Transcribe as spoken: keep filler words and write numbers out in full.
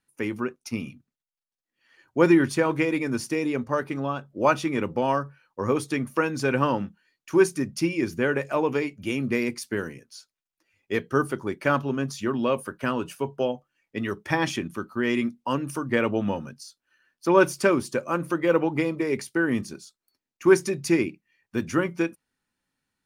favorite team. Whether you're tailgating in the stadium parking lot, watching at a bar, or hosting friends at home, Twisted Tea is there to elevate game day experience. It perfectly complements your love for college football and your passion for creating unforgettable moments. So let's toast to unforgettable game day experiences. Twisted Tea, the drink that